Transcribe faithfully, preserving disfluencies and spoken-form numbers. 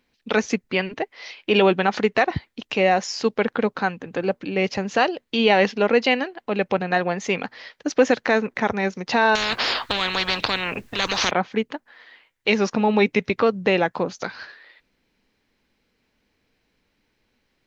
recipiente y lo vuelven a fritar y queda súper crocante. Entonces le, le echan sal y a veces lo rellenan o le ponen algo encima. Entonces puede ser car- carne desmechada o van muy bien con la mojarra frita. Eso es como muy típico de la costa.